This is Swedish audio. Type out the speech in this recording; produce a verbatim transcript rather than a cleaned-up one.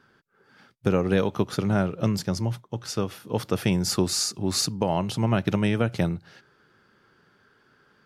berör det, och också den här önskan som också ofta finns hos, hos barn som man märker, de är ju verkligen